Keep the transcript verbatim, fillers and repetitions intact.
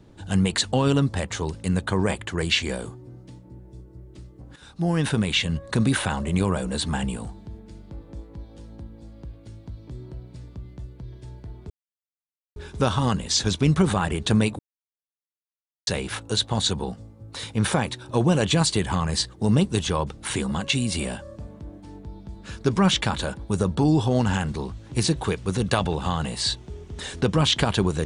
and mix oil and petrol in the correct ratio. More information can be found in your owner's manual. The harness has been provided to make safe as possible. In fact, a well-adjusted harness will make the job feel much easier. The brush cutter with a bullhorn handle is equipped with a double harness. The brush cutter with a